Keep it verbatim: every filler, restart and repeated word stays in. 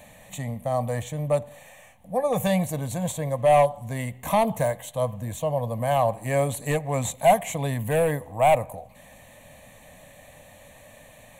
Teaching Foundation. But one of the things that is interesting about the context of the Sermon on the Mount is it was actually very radical.